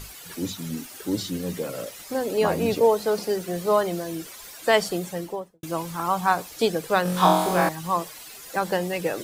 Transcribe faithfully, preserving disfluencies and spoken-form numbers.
突袭突袭那个。那你有遇过就是比如说你们在行程过程中，然后他记者突然跑出来，然后要跟那个